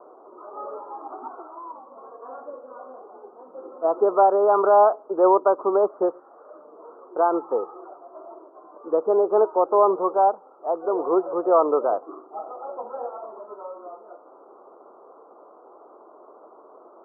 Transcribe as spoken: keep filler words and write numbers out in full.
একেবারে আমরা দেবতা খুমের শেষ প্রান্তে। দেখেন এখানে কত অন্ধকার, একদম ঘুটঘুটে অন্ধকার।